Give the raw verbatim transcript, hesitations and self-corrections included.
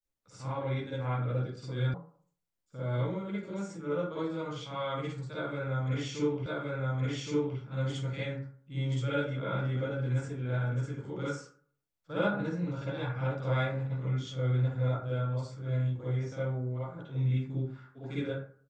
صعبة جدا على البلد اقتصاديا. فهم بيقول لك بس البلد بايظة، أنا مش ه- ماليش مستقبل، أنا ماليش شغل، أنا ماليش مكان، دي مش بلدي بقى، دي بلد الناس اللي الناس اللي فوق بس. فلا، لازم نخلي حالات طبيعية إن إحنا نقول للشباب إن إحنا لأ، ده مصر يعني كويسة وهتقوم بيكوا وكده.